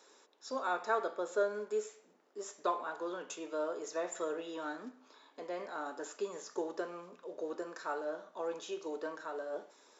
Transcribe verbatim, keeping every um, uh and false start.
So I'll tell the person this this dog ah, golden retriever, is very furry one, and then uh, the skin is golden golden colour, orangey golden colour,